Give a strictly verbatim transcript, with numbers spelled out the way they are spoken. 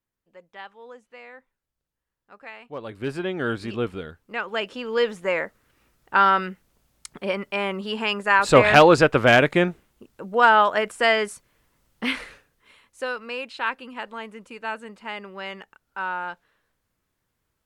the devil is there. Okay. What, like visiting, or does he, he live there? No, like he lives there. Um, and and he hangs out so there. So hell is at the Vatican? Well, it says. So it made shocking headlines in two thousand ten when uh,